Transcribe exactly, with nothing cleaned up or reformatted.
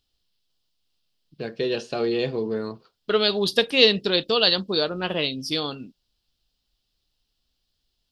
Ya que ya está viejo, weón. Pero me gusta que dentro de todo le hayan podido dar una redención.